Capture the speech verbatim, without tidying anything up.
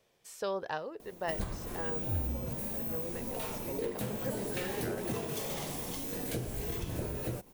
sold out, but um, I don't know, we might be able to squeeze a couple more people in.